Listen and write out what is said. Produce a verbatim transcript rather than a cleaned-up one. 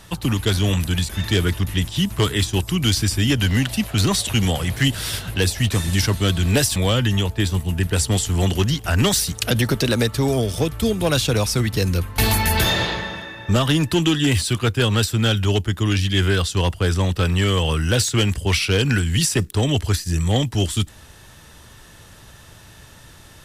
L'occasion de discuter avec toute l'équipe et surtout de s'essayer à de multiples instruments. Et puis la suite du championnat de Nation. Les Niortais sont en déplacement ce vendredi à Nancy. Du côté de la météo, on retourne dans la chaleur ce week-end. Marine Tondelier, secrétaire nationale d'Europe Écologie Les Verts, sera présente à Niort la semaine prochaine, le huit septembre précisément, pour ce